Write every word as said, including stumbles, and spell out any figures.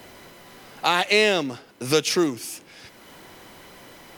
I am the truth.